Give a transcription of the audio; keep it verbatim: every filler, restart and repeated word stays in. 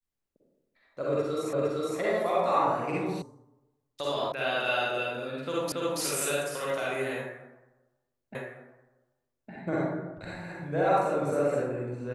طب بتصحي اتفرجت على هيروز؟ طبعا ده ده ده, ده من توب توب مسلسلات اتفرجت عليها يعني. ده احسن مسلسل بالنسبه